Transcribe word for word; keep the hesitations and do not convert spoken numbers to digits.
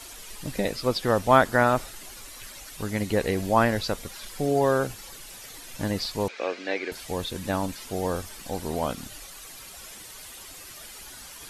Okay, so let's do our black graph. We're going to get a y-intercept of four and a slope of negative four, so down four over one.